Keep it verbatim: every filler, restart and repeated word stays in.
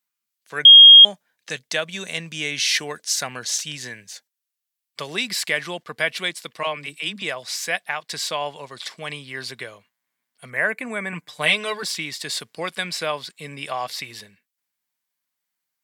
For example, the W N B A's short summer seasons. The league's schedule perpetuates the problem the A B L set out to solve over twenty years ago. American women playing overseas to support themselves in the off-season.